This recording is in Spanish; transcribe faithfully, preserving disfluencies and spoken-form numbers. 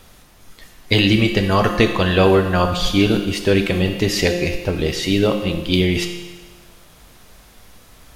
El límite norte con Lower Nob Hill históricamente se ha establecido en Geary St.